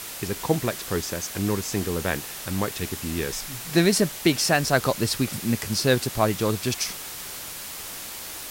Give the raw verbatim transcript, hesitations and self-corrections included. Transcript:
is a complex process and not a single event, and might take a few years. There is a big sense I got this week in the Conservative Party, George, of just tr-